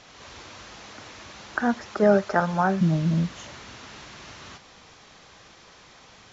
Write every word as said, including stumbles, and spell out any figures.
как сделать алмазный меч